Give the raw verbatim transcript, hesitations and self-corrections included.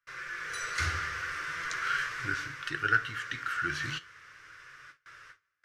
Das ist relativ dickflüssig.